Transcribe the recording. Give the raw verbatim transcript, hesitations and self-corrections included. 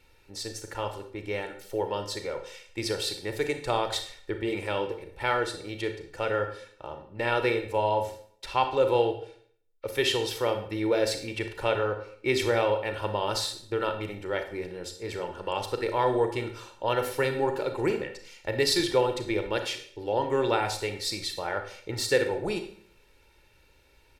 since the conflict began four months ago. These are significant talks. They're being held in Paris, in Egypt, in Qatar. Um, now they involve top-level officials from the U S, Egypt, Qatar, Israel, and Hamas. They're not meeting directly in Israel and Hamas, but they are working on a framework agreement. And this is going to be a much longer-lasting ceasefire. Instead of a week,